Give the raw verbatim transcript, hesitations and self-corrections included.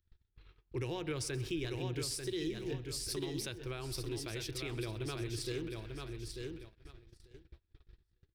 Och då har du alltså en hel industri som omsätter, vad omsätter i Sverige, tjugotre miljarder med industrin.